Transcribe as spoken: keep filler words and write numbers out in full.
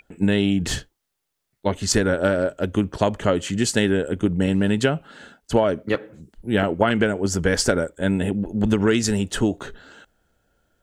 need, like you said, a, a good club coach. You just need a, a good man manager. That's why, yep. you know, Wayne Bennett was the best at it. And he, the reason he took